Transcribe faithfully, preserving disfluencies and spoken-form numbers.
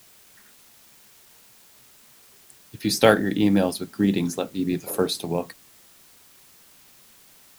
If you start your emails with greetings, let me be the first to welcome.